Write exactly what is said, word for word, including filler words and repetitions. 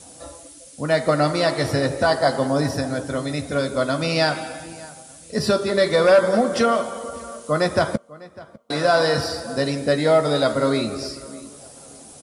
una economía que se destaca, como dice nuestro ministro de Economía. Eso tiene que ver mucho con estas, con estas realidades del interior de la provincia.